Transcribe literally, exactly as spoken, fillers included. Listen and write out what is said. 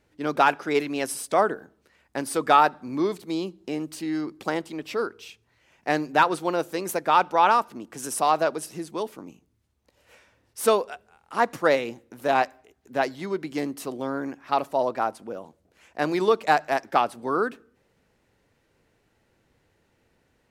You know, God created me as a starter. And so God moved me into planting a church. And that was one of the things that God brought out for me because I saw that was his will for me. So I pray that, that you would begin to learn how to follow God's will. And we look at, at God's word.